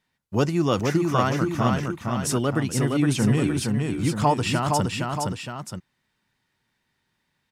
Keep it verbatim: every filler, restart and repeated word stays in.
Whether you love Whether true you crime, love or, crime or crime, celebrity, celebrity interviews or news, or news, you call the shots on the shots on